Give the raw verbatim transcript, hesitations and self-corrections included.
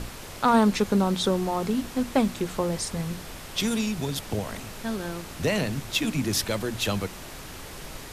I am Chukunonso Maudie, and thank you for listening. Judy was boring. Hello. Then Judy discovered Chumba...